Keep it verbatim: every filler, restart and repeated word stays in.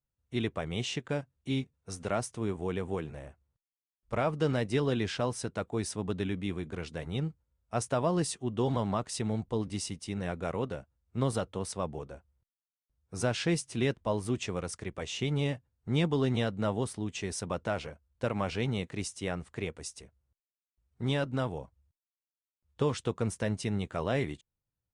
или помещика и «Здравствуй, воля вольная». Правда, на дело лишался такой свободолюбивый гражданин, оставалось у дома максимум полдесятины огорода, но зато свобода. За шесть лет ползучего раскрепощения не было ни одного случая саботажа, торможения крестьян в крепости. Ни одного. То, что Константин Николаевич